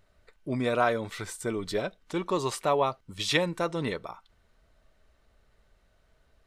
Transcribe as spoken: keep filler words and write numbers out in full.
umierają wszyscy ludzie, tylko została wzięta do nieba.